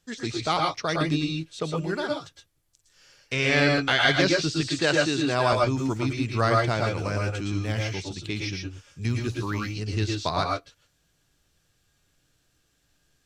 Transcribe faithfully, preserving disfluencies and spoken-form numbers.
seriously, stop trying to be someone you're not. And I, I guess the success is now I've moved from evening drive time in Atlanta to national syndication, noon to three in his spot.